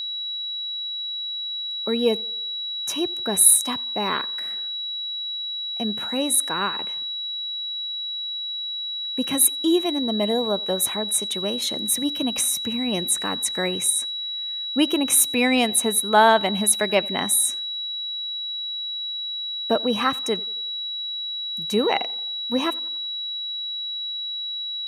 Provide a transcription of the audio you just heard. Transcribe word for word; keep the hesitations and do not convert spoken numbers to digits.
Or you take a step back and praise God. Because even in the middle of those hard situations, we can experience God's grace. We can experience his love and his forgiveness. But we have to do it. We have